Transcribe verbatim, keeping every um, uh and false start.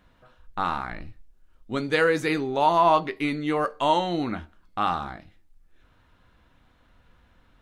eye, when there is a log in your own eye?